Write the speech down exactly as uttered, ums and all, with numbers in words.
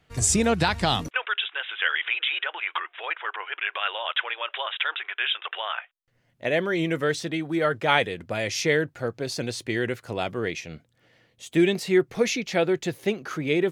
Casino dot com. No purchase necessary. V G W Group. Void where prohibited by law. twenty-one plus. Terms and conditions apply. At Emory University, we are guided by a shared purpose and a spirit of collaboration. Students here push each other to think creative